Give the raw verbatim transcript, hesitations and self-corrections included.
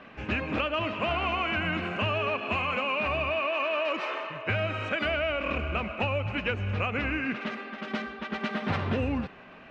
И продолжается полет в бессмертном подвиге страны.